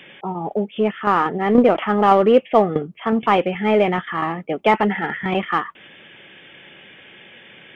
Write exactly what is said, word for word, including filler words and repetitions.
อ๋อ โอเคค่ะ งั้นเดี๋ยวทางเรารีบส่งช่างไฟไปให้เลยนะคะ เดี๋ยวแก้ปัญหาให้ค่ะ